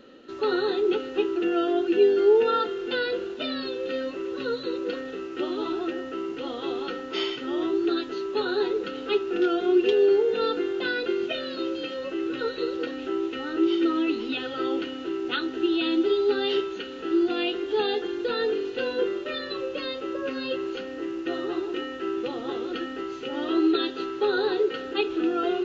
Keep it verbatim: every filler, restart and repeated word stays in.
Fun to throw you up and down you come. Ball, ball, so much fun. I throw you up and down you come. Some are yellow, bouncy and light, like the sun, so round and bright. Ball, ball, so much fun. I throw